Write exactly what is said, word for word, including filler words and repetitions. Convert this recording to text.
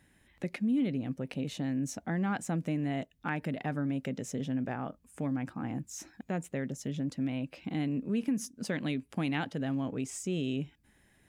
The community implications are not something that I could ever make a decision about for my clients. That's their decision to make. And we can s- certainly point out to them what we see.